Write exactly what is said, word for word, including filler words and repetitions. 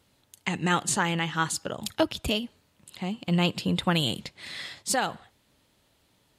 at Mount Sinai Hospital. Okay. Okay, in nineteen twenty-eight. So,